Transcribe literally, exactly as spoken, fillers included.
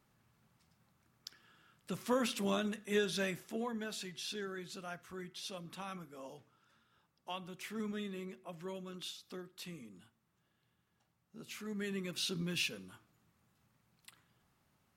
The first one is a four-message series that I preached some time ago on the true meaning of Romans thirteen, the true meaning of submission.